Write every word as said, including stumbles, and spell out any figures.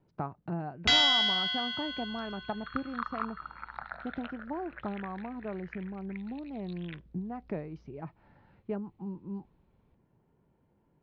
draamaa. Siellä on kaiken maailman, että mä pyrin sen jotenkin valkkaamaan mahdollisimman monen näköisiä. Ja m- m-